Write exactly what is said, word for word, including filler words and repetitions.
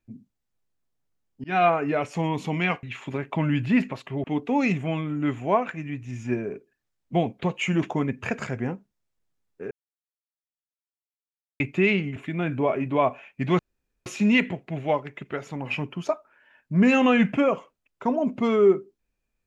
Il y a, il y a son, son meilleur, il faudrait qu'on lui dise, parce qu'au poteau, ils vont le voir, ils lui disent, euh, bon, toi, tu le connais très très bien. Et finalement, il doit, il doit, il doit signer pour pouvoir récupérer son argent, tout ça. Mais on a eu peur. Comment on peut.